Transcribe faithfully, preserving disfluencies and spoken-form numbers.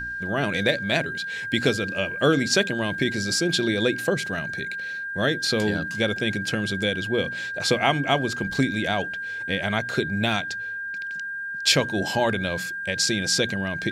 round, and that matters because an early second round pick is essentially a late first round pick, right? So yeah. you got to think in terms of that as well. So I'm, I was completely out, and I could not chuckle hard enough at seeing a second round pick